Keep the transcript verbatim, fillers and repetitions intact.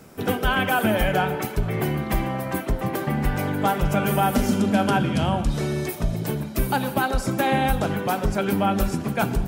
Na galera, balança ali o balanço do camaleão. Olha o balanço dela, olha o balanço, olha o balanço do camaleão.